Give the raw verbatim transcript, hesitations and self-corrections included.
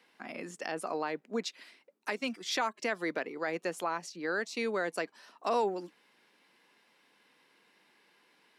as a lib, which I think shocked everybody, right? This last year or two, where it's like, oh,